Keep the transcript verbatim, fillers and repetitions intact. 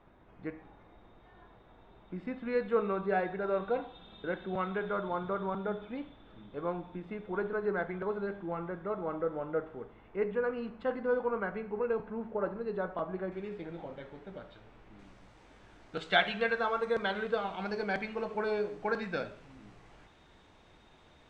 যে পিসি থ্রি এর জন্য যে আইপিটা দরকার সেটা two hundred dot one dot one dot three এবং পিসি ফোরের জন্য যে ম্যাপিংটা করছে সেটা two hundred dot one dot one dot four. এর জন্য আমি ইচ্ছাকৃতভাবে কোনো ম্যাপিং করবো না, প্রুভ করার জন্য যে যার পাবলিক আইপি নেই সেখানে কন্ট্যাক্ট করতে পারছে না। তো স্ট্যাটিক নেটে আমাদেরকে ম্যানুয়ালি তো আমাদেরকে ম্যাপিংগুলো করে করে দিতে হয়।